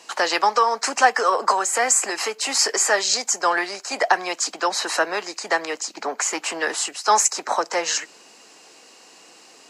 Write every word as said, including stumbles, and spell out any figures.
Pendant toute la grossesse, le fœtus s'agite dans le liquide amniotique, dans ce fameux liquide amniotique. Donc c'est une substance qui protège